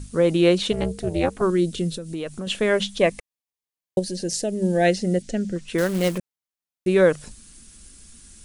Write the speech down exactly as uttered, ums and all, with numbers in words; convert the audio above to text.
Radiation into the upper regions of the atmosphere is checked. Causes a sudden rise in the temperature near the Earth.